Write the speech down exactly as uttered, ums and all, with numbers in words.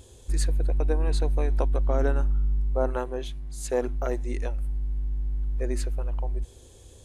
في صفحة تقدمنا سوف يطبق لنا برنامج سيل آي دي إف الذي سوف نقوم